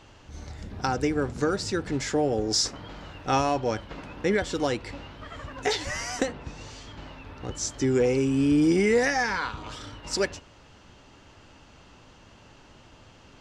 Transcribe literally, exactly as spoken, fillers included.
Uh, they reverse your controls. Oh boy. Maybe I should like... Let's do a... Yeah! Switch!